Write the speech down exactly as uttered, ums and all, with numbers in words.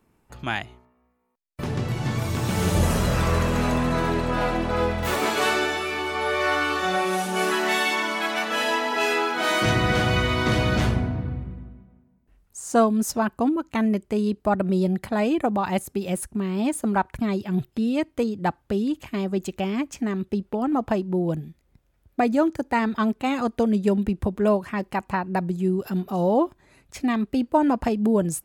ខ្មែរសូមស្វាគមន៍មកកាន់នីតិព័ត៌មានខ្លីរបស់ เอส บี เอส ខ្មែរសម្រាប់ថ្ងៃអង្គារទីដប់ពីរខែវិច្ឆិកាឆ្នាំពីរពាន់ម្ភៃបួនបើយោងទៅតាមអង្គការឧតុនិយមពិភពលោកហៅកាត់ថា ดับเบิลยู เอ็ม โอ ឆ្នាំពីរពាន់ម្ភៃបួន